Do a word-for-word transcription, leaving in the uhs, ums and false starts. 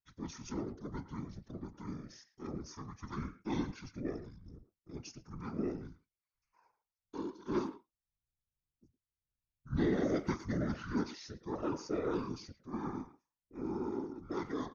Depois fizeram Prometheus. O Prometheus é um filme que vem antes do Alien, antes do primeiro Alien. É, é, não, a tecnologia é super hi-fi, é super é, melhor